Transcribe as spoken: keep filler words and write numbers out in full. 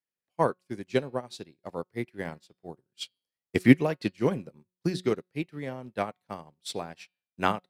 part through the generosity of our Patreon supporters. If you'd like to join them, please go to patreon.com slash not